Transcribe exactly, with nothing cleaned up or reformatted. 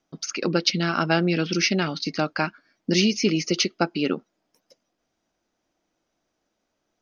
snobsky oblečená a velmi rozrušená hostitelka, držící lísteček papíru.